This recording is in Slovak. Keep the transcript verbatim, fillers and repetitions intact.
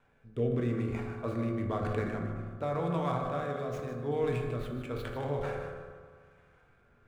dobrými a zlými baktériami. Tá rovnováha tá je vlastne dôležitá súčasť toho,